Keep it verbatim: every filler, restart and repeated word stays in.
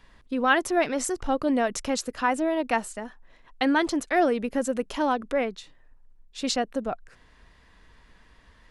He wanted to write Missus Polk a note to catch the Kaiser in Augusta, and luncheons early because of the Kellogg Bridge. She shut the book.